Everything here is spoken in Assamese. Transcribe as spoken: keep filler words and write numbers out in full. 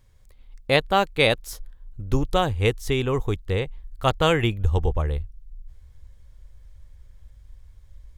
এটা কেটচ্ দুটা হেড ছেইলৰ সৈতে কাটাৰ-ৰিগড্ হ'ব পাৰে।